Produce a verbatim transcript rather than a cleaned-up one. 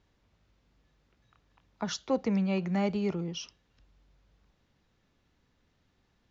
а что ты меня игнорируешь